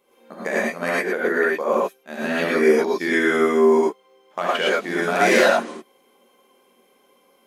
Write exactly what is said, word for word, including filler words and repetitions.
Okay, make it February twelfth, and then you'll be able to punch up to an idea.